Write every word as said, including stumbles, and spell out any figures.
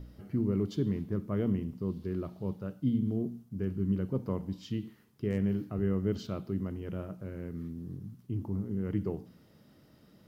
più velocemente al pagamento della quota I M U del duemilaquattordici che Enel aveva versato in maniera ehm, in, ridotta.